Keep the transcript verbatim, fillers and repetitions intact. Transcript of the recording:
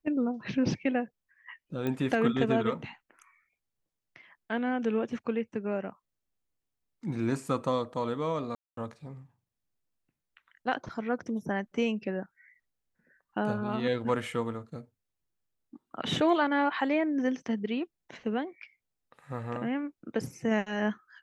يلا مش مشكلة. طب انت في طب كلية انت ايه بقى دلوقتي؟ بتح... انا دلوقتي في كلية تجارة. لسه طا- طالبة ولا اتخرجتي؟ لا، اتخرجت من سنتين كده. طب آه. ايه اخبار الشغل وكده؟ الشغل انا حاليا نزلت تدريب في بنك. اها. تمام بس آه